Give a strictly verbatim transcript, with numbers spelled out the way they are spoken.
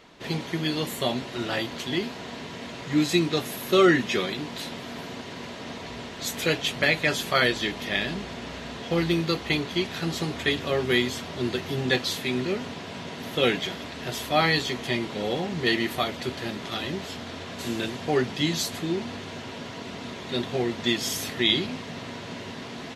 Pinky with the thumb lightly, using the third joint. Stretch back as far as you can. Holding the pinky, concentrate always on the index finger, third joint. As far as you can go, maybe five to ten times. And then hold these two, then hold these three.